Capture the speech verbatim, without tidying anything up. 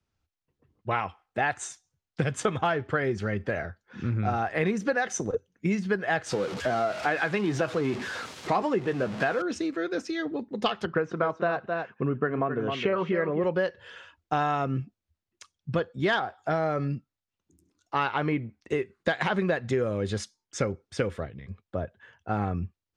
Wow, that's that's some high praise right there. Mm-hmm. Uh, and he's been excellent. He's been excellent. Uh, I, I think he's definitely probably been the better receiver this year. We'll, we'll talk to Chris about that, that when we bring him onto the show here in a little bit. Um, but yeah, um, I, I mean, it, that, having that duo is just so, so frightening. But um,